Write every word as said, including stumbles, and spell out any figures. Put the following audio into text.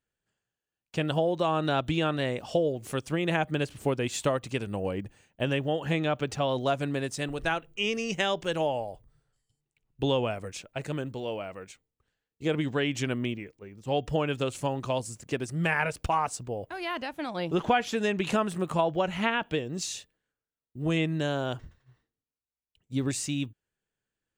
can hold on, uh, be on a hold for three and a half minutes before they start to get annoyed, and they won't hang up until eleven minutes in without any help at all. Below average. I come in below average. You got to be raging immediately. The whole point of those phone calls is to get as mad as possible. Oh, yeah, definitely. The question then becomes, McCall, what happens when uh, you receive